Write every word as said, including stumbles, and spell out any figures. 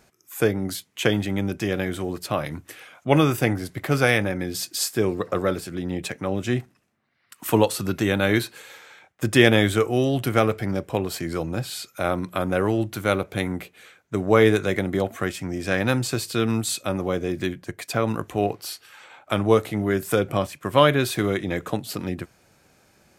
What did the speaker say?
things changing in the D N Os all the time. One of the things is because A N M is still a relatively new technology for lots of the D N Os, the D N Os are all developing their policies on this, um, and they're all developing the way that they're going to be operating these A N M systems and the way they do the curtailment reports, and working with third-party providers who are, you know, constantly de-